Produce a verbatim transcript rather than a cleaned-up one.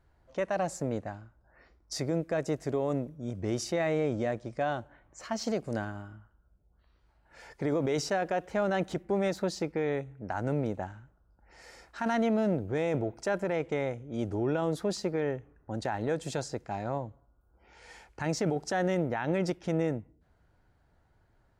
깨달았습니다. 지금까지 들어온 이 메시아의 이야기가 사실이구나. 그리고 메시아가 태어난 기쁨의 소식을 나눕니다. 하나님은 왜 목자들에게 이 놀라운 소식을 먼저 알려주셨을까요? 당시 목자는 양을 지키는